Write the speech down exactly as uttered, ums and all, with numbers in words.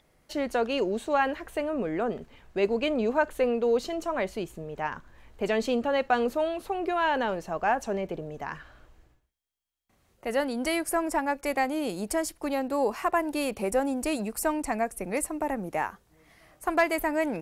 실적이 우수한 학생은 물론 외국인 유학생도 신청할 수 있습니다. 대전시 인터넷방송 송교아 아나운서가 전해드립니다. 대전 인재육성장학재단이 이천십구 년도 하반기 대전 인재 육성 장학생을 선발합니다. 선발 대상은